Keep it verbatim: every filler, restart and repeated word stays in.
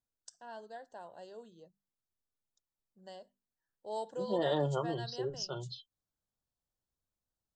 Ah, lugar tal. Aí eu ia, né? Ou pro lugar É, que tiver na realmente, minha mente. interessante.